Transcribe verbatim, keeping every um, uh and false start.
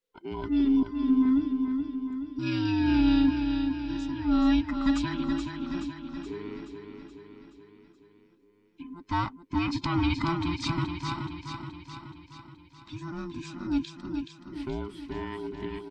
また、ちょっとアメリカンと違う。ピザなんでしょうね、きっとね、きっとね。